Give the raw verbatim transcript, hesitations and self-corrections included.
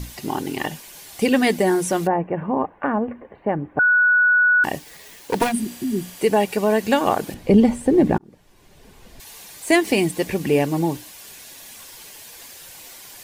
utmaningar. Till och med den som verkar ha allt kämpar. Och den som inte verkar vara glad är ledsen ibland. Sen finns det problem och mot